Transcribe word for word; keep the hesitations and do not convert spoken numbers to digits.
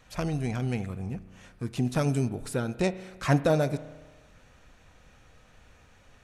삼 인 중에 한 명이거든요. 김창중 목사한테 간단하게